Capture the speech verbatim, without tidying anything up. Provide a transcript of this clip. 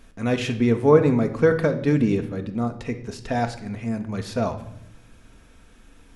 and I should be avoiding my clear-cut duty if I did not take this task in hand myself.